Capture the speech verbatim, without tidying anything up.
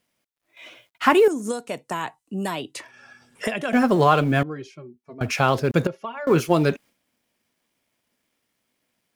How do you look at that night? I don't have a lot of memories from, from my childhood, but the fire was one that